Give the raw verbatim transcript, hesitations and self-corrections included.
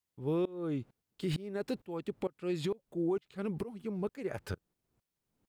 وٲے کِہیٖنۍ نہٕ تہٕ توتہِ پٔٹرٲے زیو کوچ کھٮ۪نہٕ برٛونٛہہ یہِ مٔکٕرۍ اَتھٕ